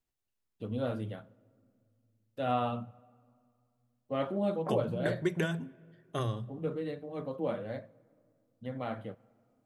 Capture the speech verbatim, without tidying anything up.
kiểu như là gì nhỉ. Ờ, và cũng hơi có tuổi Cũng rồi được ấy, biết đến. Ờ. cũng được biết đến, cũng hơi có tuổi đấy, nhưng mà kiểu